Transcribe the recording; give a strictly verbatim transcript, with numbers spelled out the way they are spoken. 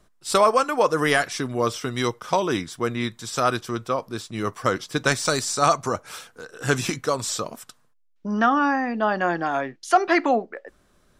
So I wonder what the reaction was from your colleagues when you decided to adopt this new approach. Did they say, Sabra, have you gone soft? No, no, no, no. Some people